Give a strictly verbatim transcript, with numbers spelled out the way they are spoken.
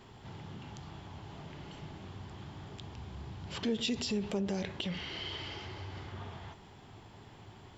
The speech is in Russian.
включите подарки